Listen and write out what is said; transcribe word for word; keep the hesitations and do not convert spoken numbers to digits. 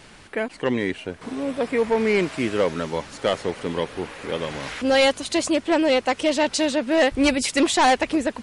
Skromniejsze. No takie upominki drobne, bo z kasą w tym roku, wiadomo. No ja to wcześniej planuję takie rzeczy, żeby nie być w tym szale takim zakupowym.